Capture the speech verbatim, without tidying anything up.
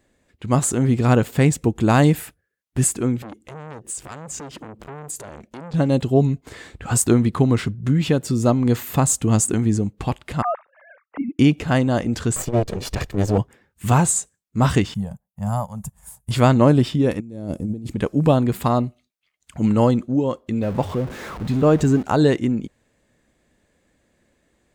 Du machst irgendwie gerade Facebook Live, bist irgendwie Ende zwanzig und pulst da im Internet rum. Du hast irgendwie komische Bücher zusammengefasst. Du hast irgendwie so einen Podcast, den eh keiner interessiert. Und ich dachte mir so, was mache ich hier? Ja, und ich war neulich hier, in der, bin ich mit der U-Bahn gefahren, um neun Uhr in der Woche. Und die Leute sind alle in